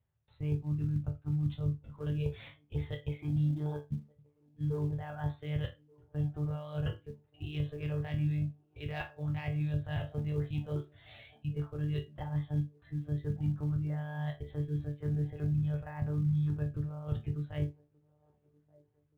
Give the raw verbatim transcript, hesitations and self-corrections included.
sé, como que me impactó mucho. Me acuerdo que ese, ese niño lograba ser perturbador y eso que era un anime, era un anime, o sea, son dibujitos y te juro que daba esa sensación de incomodidad, esa sensación de ser un niño raro, un niño perturbador que tú sabes